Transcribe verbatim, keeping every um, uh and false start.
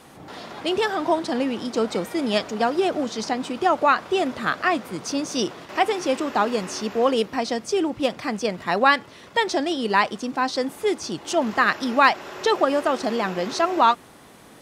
凌天航空成立于一九九四年，主要业务是山区吊挂、电塔、爱子迁徙，还曾协助导演齐柏林拍摄纪录片《看见台湾》。但成立以来，已经发生四起重大意外，这回又造成两人伤亡。